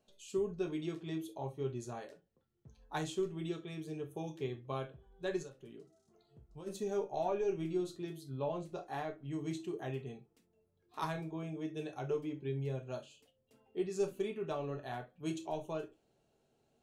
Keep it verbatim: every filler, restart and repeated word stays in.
shoot the video clips of your desire. I shoot video clips in four K, but that is up to you. Once you have all your videos clips, launch the app you wish to edit in. I am going with an Adobe Premiere Rush. It is a free to download app which offers